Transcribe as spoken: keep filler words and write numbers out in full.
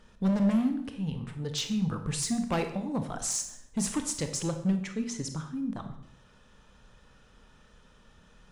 When the man came from the chamber pursued by all of us, his footsteps left no traces behind them.